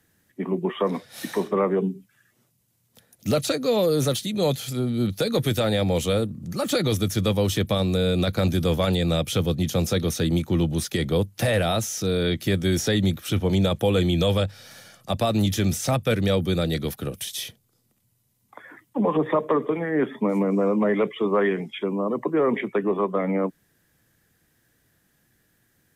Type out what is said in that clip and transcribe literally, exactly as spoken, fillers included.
i Lubuszan i pozdrawiam. Dlaczego, zacznijmy od tego pytania może, dlaczego zdecydował się pan na kandydowanie na przewodniczącego Sejmiku Lubuskiego teraz, kiedy Sejmik przypomina pole minowe, a pan niczym saper miałby na niego wkroczyć? No może saper to nie jest na, na, najlepsze zajęcie, no ale podjąłem się tego zadania.